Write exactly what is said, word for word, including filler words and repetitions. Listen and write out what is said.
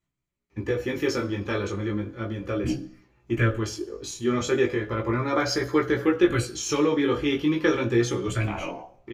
ciencias ambientales o medioambientales. Y tal, pues yo no sabía que para poner una base fuerte, fuerte, pues solo biología y química durante eso, dos años. Claro.